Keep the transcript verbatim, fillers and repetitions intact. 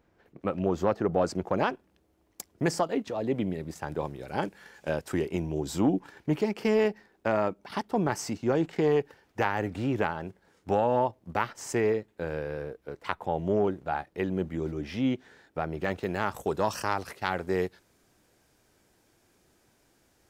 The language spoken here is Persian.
موضوعاتی رو باز میکنن. مثالای جالبی نویسنده ها میارن توی این موضوع، میگن که حتی مسیحیایی که درگیرن با بحث تکامل و علم بیولوژی و میگن که نه خدا خلق کرده